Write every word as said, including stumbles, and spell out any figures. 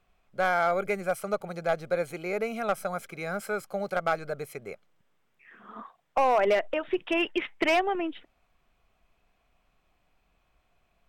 da Organização da Comunidade Brasileira em relação às crianças com o trabalho da A B C D? Olha, eu fiquei extremamente